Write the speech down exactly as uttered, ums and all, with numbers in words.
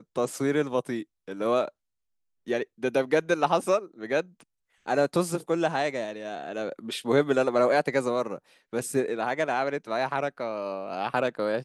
التصوير البطيء اللي هو يعني ده ده بجد اللي حصل بجد. انا طز في كل حاجه يعني، انا مش مهم ان انا ما انا وقعت كذا مره، بس الحاجه اللي عملت معايا حركه حركه وحشه